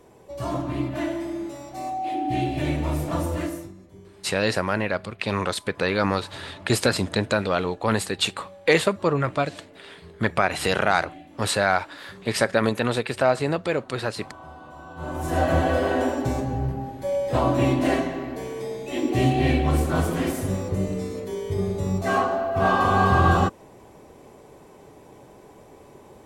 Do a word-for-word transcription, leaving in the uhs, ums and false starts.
De esa manera porque no respeta, digamos, que estás intentando algo con este chico. Eso por una parte me parece raro. O sea, exactamente no sé qué estaba haciendo, pero pues así.